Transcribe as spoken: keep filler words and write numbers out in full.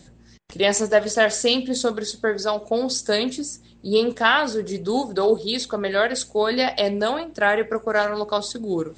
Crianças devem estar sempre sob supervisão constantes e, em caso de dúvida ou risco, a melhor escolha é não entrar e procurar um local seguro.